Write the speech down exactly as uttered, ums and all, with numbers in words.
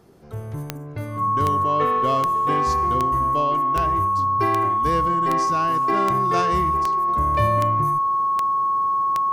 No more darkness, no more night, living inside the light.